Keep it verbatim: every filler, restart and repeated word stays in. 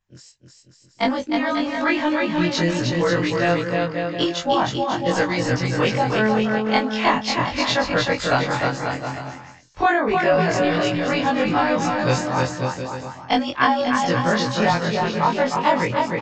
And with nearly three hundred beaches in Puerto Rico, each one is a reason to wake up early and catch a picture-perfect sunrise. Puerto Rico has nearly three hundred miles of coastline, and the island's diverse geography offers everything